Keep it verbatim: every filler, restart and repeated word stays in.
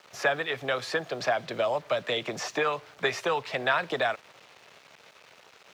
Seven, if no symptoms have developed, but they can still, they still cannot get out